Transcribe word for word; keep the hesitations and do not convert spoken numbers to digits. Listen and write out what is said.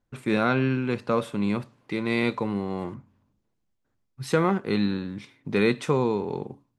Al final Estados Unidos tiene como, ¿cómo se llama? El derecho.